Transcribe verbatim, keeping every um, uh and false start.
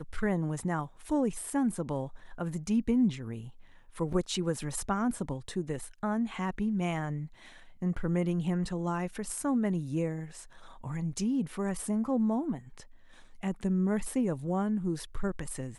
Prynne was now fully sensible of the deep injury for which she was responsible to this unhappy man in permitting him to lie for so many years, or indeed for a single moment, at the mercy of one whose purposes